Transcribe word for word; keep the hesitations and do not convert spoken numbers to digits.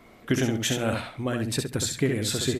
Kysymyksenä mainitsit tässä kirjassasi